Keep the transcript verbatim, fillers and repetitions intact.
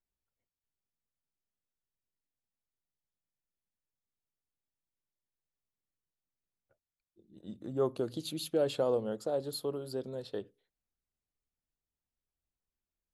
Yok yok, hiç hiçbir aşağılama yok. Sadece soru üzerine şey.